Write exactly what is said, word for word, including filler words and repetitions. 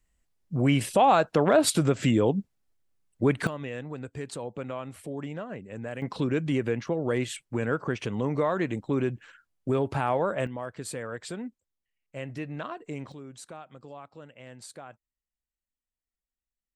we thought the rest of the field would come in when the pits opened on forty-nine, and that included the eventual race winner, Christian Lundgaard. It included Will Power and Marcus Ericsson, and did not include Scott McLaughlin and Scott